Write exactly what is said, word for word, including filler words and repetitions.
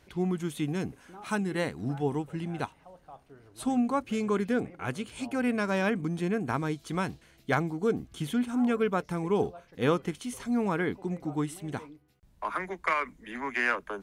도움을 줄 수 있는 하늘의 우버로 불립니다. 소음과 비행거리 등 아직 해결해 나가야 할 문제는 남아있지만 양국은 기술 협력을 바탕으로 에어택시 상용화를 꿈꾸고 있습니다. 한국과 미국의 어떤